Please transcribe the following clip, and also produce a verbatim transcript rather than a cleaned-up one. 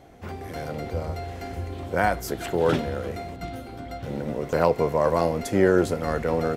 And uh, that's extraordinary. And with the help of our volunteers and our donors,